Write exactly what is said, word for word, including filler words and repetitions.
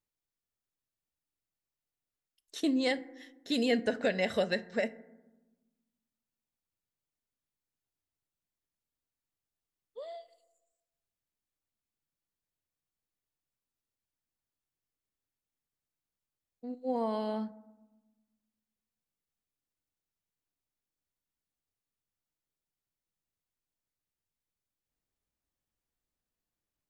quinientos, quinientos conejos después. Wow.